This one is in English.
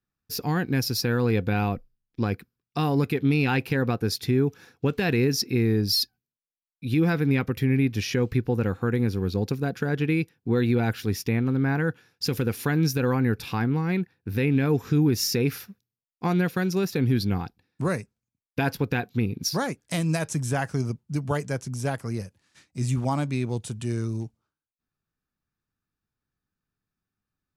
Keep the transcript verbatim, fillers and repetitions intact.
aren't necessarily about like, oh, look at me, I care about this too. What that is, is you having the opportunity to show people that are hurting as a result of that tragedy where you actually stand on the matter. So for the friends that are on your timeline, they know who is safe on their friends list and who's not. Right. That's what that means. Right. And that's exactly the, the right. That's exactly it, is you want to be able to do